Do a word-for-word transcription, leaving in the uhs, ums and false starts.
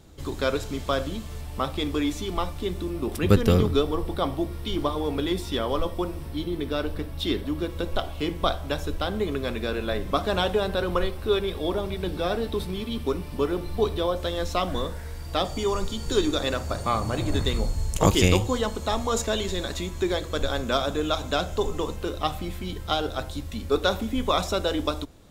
Ikutkan resmi padi, makin berisi makin tunduk. Mereka Betul. Ini juga merupakan bukti bahawa Malaysia walaupun ini negara kecil juga tetap hebat dan setanding dengan negara lain. Bahkan ada antara mereka ni orang di negara tu sendiri pun berebut jawatan yang sama, tapi orang kita juga yang dapat. Ha, mari kita tengok. Okey, okay. Tokoh yang pertama sekali saya nak ceritakan kepada anda adalah Datuk Doktor Afifi Al-Akiti. Doktor Afifi berasal dari Batu